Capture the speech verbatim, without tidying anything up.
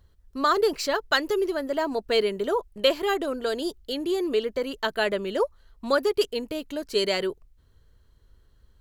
మానెక్షా పంతొమ్మిది వందల ముప్పై రెండులో డెహ్రాడూన్లోని ఇండియన్ మిలిటరీ అకాడమీలో మొదటి ఇన్టేక్లో చేరారు.